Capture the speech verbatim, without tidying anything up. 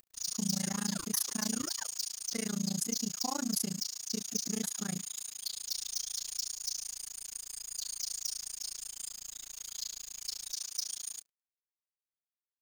como era antes Kylie, pero no se fijó, no sé, ¿qué, qué crees tú ahí?